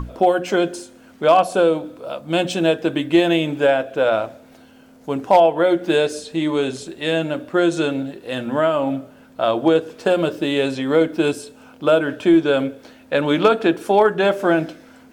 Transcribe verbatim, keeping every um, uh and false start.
portraits. We also mentioned at the beginning that uh, when Paul wrote this, he was in a prison in Rome uh, with Timothy as he wrote this letter to them. And we looked at four different